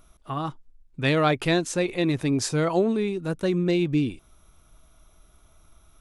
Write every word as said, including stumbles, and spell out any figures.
Ah, there I can't say anything, sir, only that they may be.